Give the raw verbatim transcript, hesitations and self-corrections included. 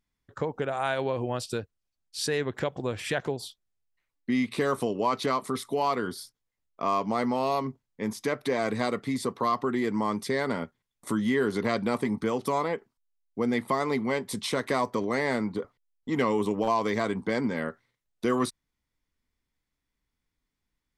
Kokota, Iowa, who wants to save a couple of shekels? Be careful. Watch out for squatters. Uh, my mom and stepdad had a piece of property in Montana for years. It had nothing built on it. When they finally went to check out the land, you know, it was a while they hadn't been there. There was